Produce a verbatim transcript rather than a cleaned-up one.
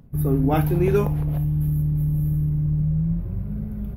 So watch the needle.